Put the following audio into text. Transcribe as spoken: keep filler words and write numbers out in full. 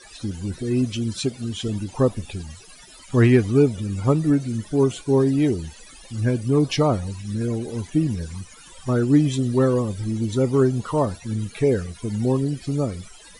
with age and sickness and decrepitude. For he had lived an hundred and fourscore years, and had no child, male or female, by reason whereof he was ever in cart and care from morning to night,